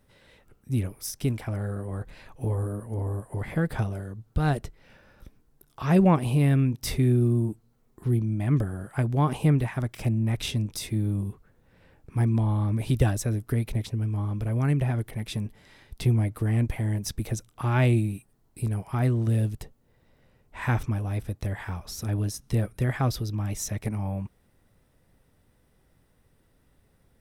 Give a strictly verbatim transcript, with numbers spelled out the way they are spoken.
you know, skin color or or or or hair color, but I want him to remember. I want him to have a connection to my mom. He does has a great connection to my mom, but I want him to have a connection to my grandparents because I, you know, I lived half my life at their house. I was their, their house was my second home.